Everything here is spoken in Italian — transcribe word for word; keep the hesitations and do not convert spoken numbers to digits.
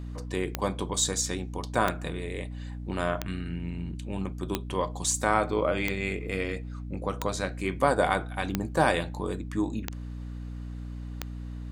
te, quanto possa essere importante avere una, um, un prodotto accostato, avere eh, un qualcosa che vada ad alimentare ancora di più il